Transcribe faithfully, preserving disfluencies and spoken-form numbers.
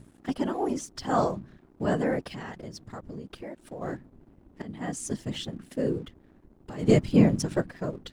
I can always tell whether a cat is properly cared for and has sufficient food by the appearance of her coat.